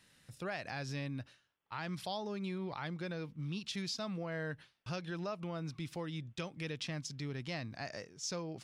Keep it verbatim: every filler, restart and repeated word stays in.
threat, as in, I'm following you. I'm going to meet you somewhere, hug your loved ones before you don't get a chance to do it again. Uh, so